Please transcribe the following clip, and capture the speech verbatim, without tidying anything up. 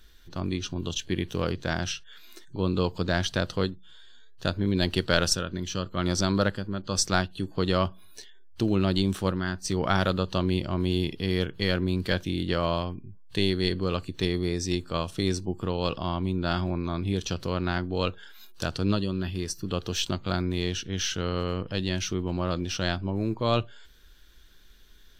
Andi is mondott, spiritualitás, gondolkodás, tehát, hogy, tehát mi mindenképp erre szeretnénk sarkalni az embereket, mert azt látjuk, hogy a túl nagy információ áradat, ami, ami ér, ér minket így a tévéből, aki tévézik, a Facebookról, a mindenhonnan hírcsatornákból, tehát, hogy nagyon nehéz tudatosnak lenni, és, és ö, egyensúlyban maradni saját magunkkal.